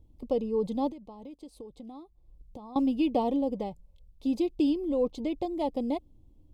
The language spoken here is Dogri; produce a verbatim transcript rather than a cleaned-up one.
परियोजना दे बारे च सोचनां तां मिगी डर लगदा ऐ की जे टीम लोड़चदे ढंगै कन्नै